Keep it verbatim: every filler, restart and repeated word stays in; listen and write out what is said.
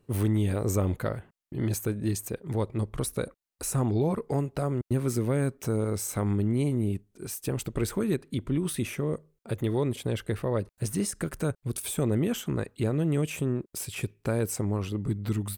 вне замка, место действия. Вот, но просто сам лор, он там не вызывает э, сомнений с тем, что происходит, и плюс еще от него начинаешь кайфовать. А здесь как-то вот все намешано, и оно не очень сочетается, может быть, друг с